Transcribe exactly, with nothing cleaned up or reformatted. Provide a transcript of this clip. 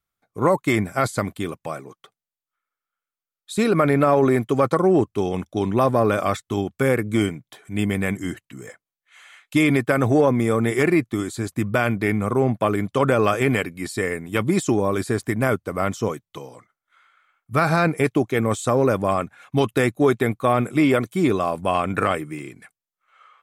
Rockin äs äm-kilpailut. Silmäni nauliintuvat ruutuun, kun lavalle astuu Per Gynt-niminen yhtye. Kiinnitän huomioni erityisesti bändin rumpalin todella energiseen ja visuaalisesti näyttävään soittoon. Vähän etukenossa olevaan, mutta ei kuitenkaan liian kiilaavaan driveen.